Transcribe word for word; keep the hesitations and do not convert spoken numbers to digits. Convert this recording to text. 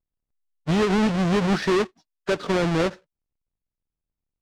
huit rue du Vieux Boucher, quatre-vingt-neuf,